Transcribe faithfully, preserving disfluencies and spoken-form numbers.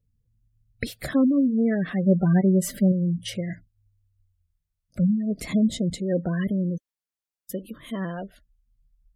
Become aware how your body is feeling in the chair. Bring your attention to your body and the that you have.